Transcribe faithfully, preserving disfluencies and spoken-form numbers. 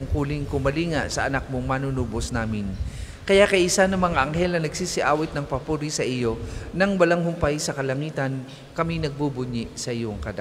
huling kumalinga sa anak mong manunubos namin. Kaya kay isa ng mga anghel na nagsisiawit ng papuri sa iyo, nang walang humpay sa kalangitan, kami nagbubunyi sa iyong kadangalan.